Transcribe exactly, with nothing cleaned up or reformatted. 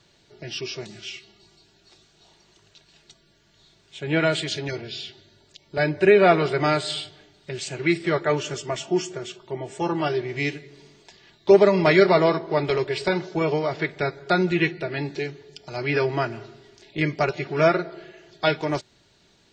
en sus sueños. Señoras y señores, la entrega a los demás, el servicio a causas más justas como forma de vivir, cobra un mayor valor cuando lo que está en juego afecta tan directamente a la vida humana y, en particular, al conocimiento.